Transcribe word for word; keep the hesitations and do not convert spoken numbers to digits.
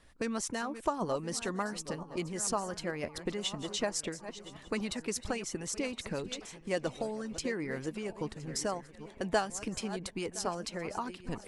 We must now follow Mister Marston in his solitary expedition to Chester. When he took his place in the stagecoach, he had the whole interior of the vehicle to himself, and thus continued to be its solitary occupant